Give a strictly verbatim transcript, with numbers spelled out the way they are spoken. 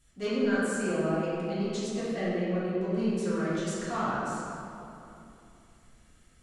They do not see alike, and each is defending what he believes a righteous cause.